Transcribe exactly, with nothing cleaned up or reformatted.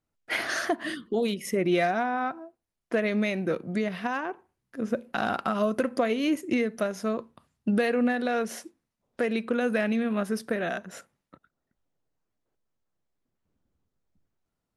Uy, sería tremendo viajar, o sea, a, a otro país y de paso ver una de las películas de anime más esperadas.